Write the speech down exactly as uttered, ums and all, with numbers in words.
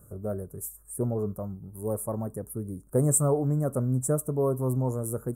и так далее. То есть все можем там в лайв формате обсудить. Конечно, у меня там не часто бывает возможность заходить